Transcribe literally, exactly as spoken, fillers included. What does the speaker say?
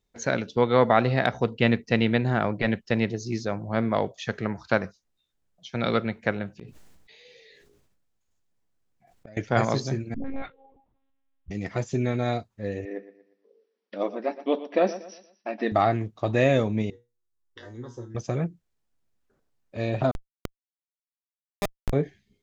اتسألت وأجاوب عليها، أخد جانب تاني منها أو جانب تاني لذيذ أو مهم أو بشكل مختلف عشان نقدر نتكلم فيه. بقيت فاهم حاسس قصدي؟ ان انا يعني حاسس ان انا آه، لو فتحت بودكاست هتبقى عن قضايا يومية. يعني مثلا مثلا آه،